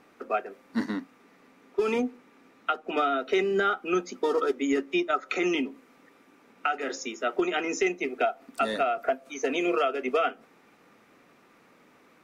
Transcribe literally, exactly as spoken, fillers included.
barbaadamu. Kuni akkuma kennaa nuti biyyattiidhaaf kenninu agarsiisa. Kuni an incentive ka akka kan dhiisanii nurraa gadi ba'an.